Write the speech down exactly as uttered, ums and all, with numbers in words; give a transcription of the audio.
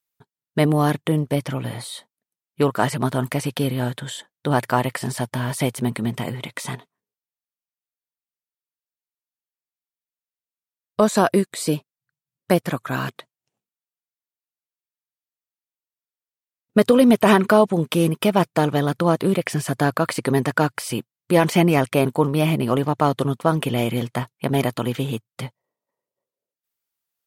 Memoire d'une pétroleuse. Julkaisematon käsikirjoitus tuhatkahdeksansataaseitsemänkymmentäyhdeksän. Osa yksi. Petrograd. Me tulimme tähän kaupunkiin kevättalvella tuhatyhdeksänsataakaksikymmentäkaksi, pian sen jälkeen kun mieheni oli vapautunut vankileiriltä ja meidät oli vihitty.